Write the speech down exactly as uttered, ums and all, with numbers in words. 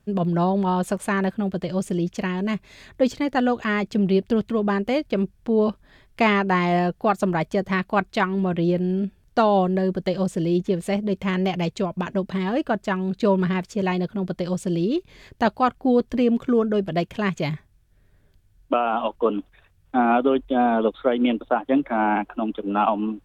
បំណងមកសិក្សានៅក្នុងប្រទេសអូស្ត្រាលីច្រើនណាស់ដូច្នេះតើលោកអាចជម្រាបត្រួសត្រាសបានទេចំពោះការដែលគាត់សម្រេចចិត្តថាគាត់ចង់មករៀនតនៅប្រទេសអូស្ត្រាលីជាពិសេសដោយថាអ្នកដែលជាប់បាក់ឌុបហើយគាត់ចង់ចូលមហាវិទ្យាល័យនៅក្នុងប្រទេសអូស្ត្រាលីតើគាត់គួរត្រៀមខ្លួនដោយបដិខ្លះចា៎បាទអរគុណអឺដូចលោកស្រីមានប្រសាសន៍អញ្ចឹងថាក្នុងចំណោម